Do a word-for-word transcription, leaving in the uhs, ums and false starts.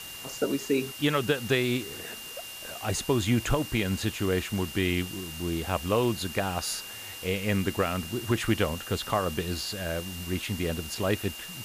that we see. You know, the, the I suppose utopian situation would be we have loads of gas in the ground, which we don't, because Corrib is uh, reaching the end of its life. It